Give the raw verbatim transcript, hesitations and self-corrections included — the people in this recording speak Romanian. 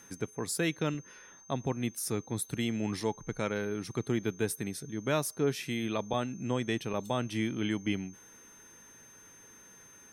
The Forsaken. Am pornit să construim un joc pe care jucătorii de Destiny să-l iubească și la Bun- noi de aici la Bungie îl iubim.